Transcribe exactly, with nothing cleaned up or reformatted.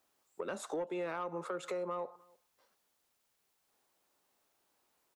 when that Scorpion album first came out,